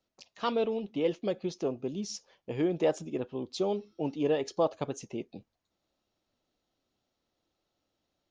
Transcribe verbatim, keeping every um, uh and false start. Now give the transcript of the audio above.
Kamerun, die Elfenbeinküste und Belize erhöhen derzeit ihre Produktion und ihre Exportkapazitäten.